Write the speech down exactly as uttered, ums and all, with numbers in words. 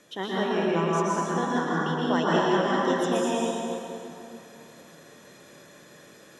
想去元朗小佛香南邊位嘅搭乜嘢車？